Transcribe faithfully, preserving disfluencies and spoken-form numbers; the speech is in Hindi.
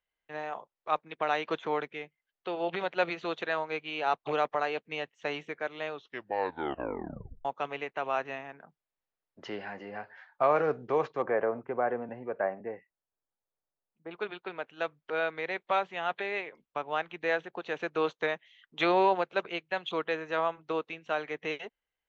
हैं अपनी पढ़ाई को छोड़ के, तो वो भी मतलब ये सोच रहे होंगे कि आप पूरा पढ़ाई अपनी अच्छ सही से कर लें, उसके बाद मौका मिले तब आ जाएँ, है ना? जी हाँ, जी हाँ। और दोस्त वगैरह उनके बारे में नहीं बताएंगे? बिल्कुल, बिल्कुल मतलब अ, मेरे पास यहाँ पे भगवान की दया से कुछ ऐसे दोस्त हैं, जो मतलब एकदम छोटे थे, जब हम दो तीन साल के थे,